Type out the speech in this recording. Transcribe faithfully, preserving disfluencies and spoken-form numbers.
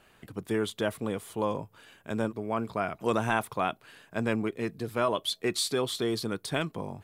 But there's definitely a flow, and then the one clap or the half clap, and then it develops. It still stays in a tempo,